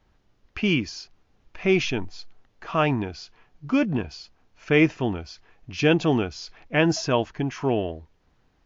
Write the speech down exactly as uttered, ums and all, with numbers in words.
peace, patience, kindness, goodness, faithfulness, gentleness, and self-control.